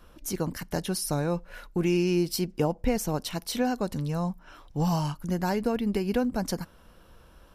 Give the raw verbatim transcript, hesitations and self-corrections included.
지금 갖다 줬어요. 우리 집 옆에서 자취를 하거든요. 와, 근데 나이도 어린데 이런 반찬